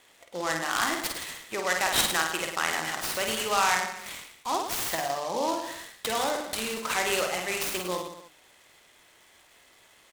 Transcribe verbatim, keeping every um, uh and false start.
or not. Your workout should not be defined on how sweaty you are. Also, don't do cardio every single